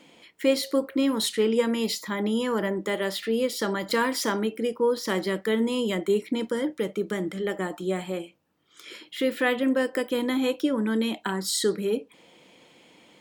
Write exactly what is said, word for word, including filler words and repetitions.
Facebook ने Australia में स्थानीय और अंतर्राष्ट्रीय समाचार सामग्री को साझा करने या देखने पर प्रतिबंध लगा दिया है। श्री फ्राइडनबर्ग का कहना है कि उन्होंने आज सुबह